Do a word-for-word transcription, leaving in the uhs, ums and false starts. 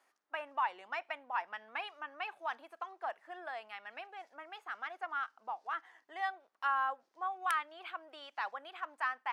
เป็นบ่อยหรือไม่เป็นบ่อยมันไม่มันไม่ควรที่จะต้องเกิดขึ้นเลยไงมันไม่มันไม่สามารถที่จะมาบอกว่าเรื่องเอ่อเมื่อวานนี้ทำดีแต่วันนี้ทำจานแต